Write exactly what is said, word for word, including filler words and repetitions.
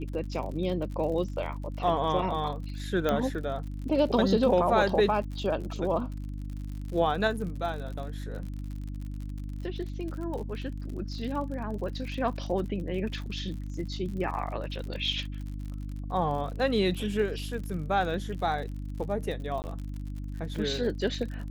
一个脚面的钩子，然后它就转嘛、嗯嗯嗯、是的是的，那个东西就把我头发卷住了。哇，那怎么办呢？当时就是幸亏我不是独居，要不然我就是要头顶的一个除湿机去 E R 了，真的是。哦，那你就是是怎么办呢？是把头发剪掉了，还是不是？就是